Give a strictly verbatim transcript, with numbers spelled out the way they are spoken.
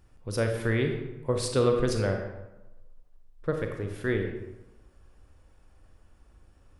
Was I free or still a prisoner? Perfectly free.